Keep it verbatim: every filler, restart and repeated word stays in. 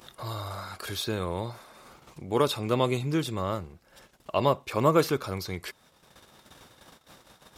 아, 글쎄요. 뭐라 장담하기 힘들지만 아마 변화가 있을 가능성이 크...